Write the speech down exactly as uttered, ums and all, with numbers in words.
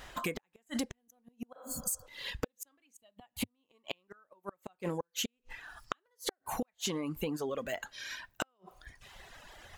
it. I guess it depends on who you ask. But if somebody said that to me in anger over a fucking worksheet, I'm going to start questioning things a little bit. Oh,